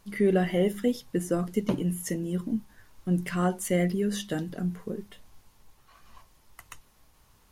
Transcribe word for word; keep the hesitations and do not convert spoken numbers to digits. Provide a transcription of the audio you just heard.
Köhler-Helffrich besorgte die Inszenierung und Karl Caelius stand am Pult.